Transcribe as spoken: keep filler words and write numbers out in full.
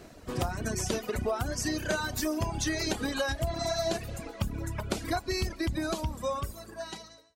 È sempre quasi irraggiungibile capirvi più.